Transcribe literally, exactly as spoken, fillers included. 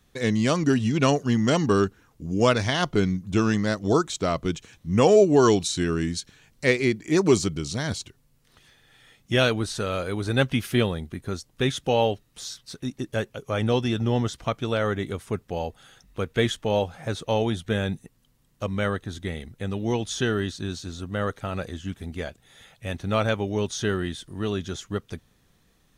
and younger, you don't remember what happened during that work stoppage. No World Series. It, it was a disaster. Yeah, it was uh, it was an empty feeling because baseball, I, I know the enormous popularity of football, but baseball has always been America's game. And the World Series is as Americana as you can get. And to not have a World Series really just ripped the